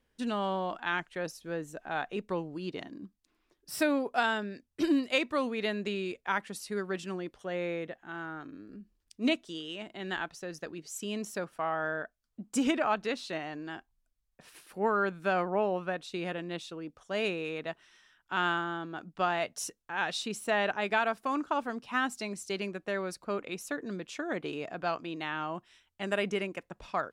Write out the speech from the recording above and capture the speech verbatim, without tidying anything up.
original actress was uh, April Weeden. So um, April Weeden, the actress who originally played um, Nikki in the episodes that we've seen so far, did audition for the role that she had initially played. Um, but uh, she said, I got a phone call from casting stating that there was, quote, a certain maturity about me now and that I didn't get the part.